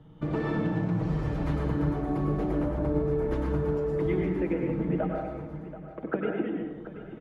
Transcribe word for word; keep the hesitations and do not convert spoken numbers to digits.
유일세계입니다. 끝까지